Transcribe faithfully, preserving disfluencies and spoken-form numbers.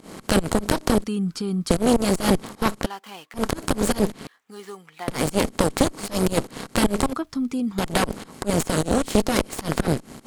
cần cung cấp thông tin trên chứng minh nhân dân hoặc là thẻ căn cước công dân. Người dùng là đại diện tổ chức doanh nghiệp cần cung cấp thông tin hoạt động, quyền sở hữu trí tuệ sản phẩm,